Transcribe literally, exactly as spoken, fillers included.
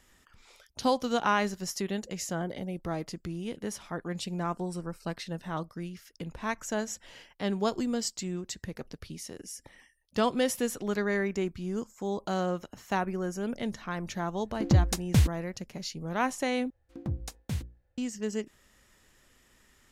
Told through the eyes of a student, a son, and a bride-to-be, this heart-wrenching novel is a reflection of how grief impacts us and what we must do to pick up the pieces. Don't miss this literary debut full of fabulism and time travel by Japanese writer Takeshi Murase. Please visit